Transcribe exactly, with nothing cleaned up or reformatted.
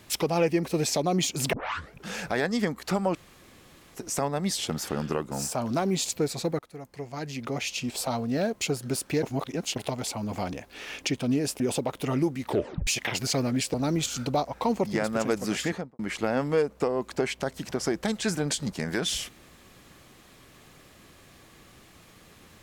Doskonale wiem, kto to jest saunamistrz z g... A ja nie wiem, kto może... Saunamistrzem swoją drogą. Saunamistrz to jest osoba, która prowadzi gości w saunie przez bezpieczne, sportowe saunowanie. Czyli to nie jest osoba, która lubi ku. Każdy saunamistrz, saunamistrz dba o komfort. Ja nawet z uśmiechem pomyślałem, to ktoś taki, kto sobie tańczy z ręcznikiem, wiesz?